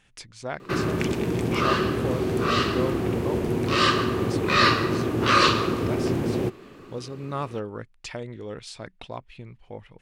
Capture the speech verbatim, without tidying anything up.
It's exactly something shot before go was another rectangular cyclopean portal